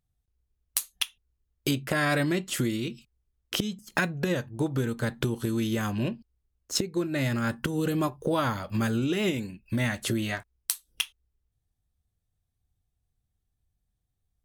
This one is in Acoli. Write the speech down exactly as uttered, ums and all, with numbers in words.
I kare me cwer, kic adek gubedo ka tuk I wi yamo ci guneno ature makwar maleng me acwiya.